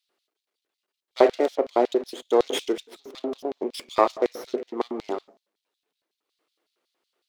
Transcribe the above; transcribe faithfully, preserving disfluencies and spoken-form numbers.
Seither verbreitet sich Deutsch durch Zuwanderung und Sprachwechsel immer mehr.